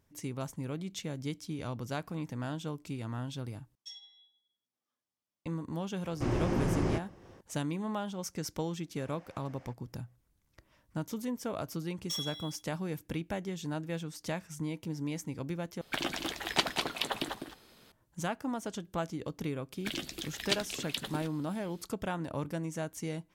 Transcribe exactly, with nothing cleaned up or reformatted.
vlastní rodičia, deti alebo zákonité manželky a manželia. Im môže hroziť rok väzenia, za mimomanželské spolužitie rok alebo pokuta. Na cudzincov a cudzinky sa zákon vzťahuje v prípade, že nadviažu vzťah s niekým z miestnych obyvateľov. Zákon má začať platiť o tri roky, už teraz však majú mnohé ľudskoprávne organizácie